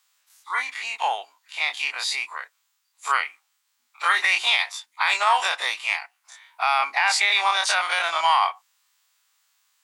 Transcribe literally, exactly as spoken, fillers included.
Three people can't keep a secret. Three. Three, they can't. I know that they can't. Um, ask anyone that's ever been in the mob.